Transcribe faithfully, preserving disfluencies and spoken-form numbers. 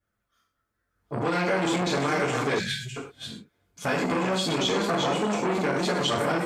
Οπότε αν κάποιος είναι σε μάγκα του χθες, θα έχει πρόβλημα στην ουσία στα passwords που έχει κρατήσει από Safari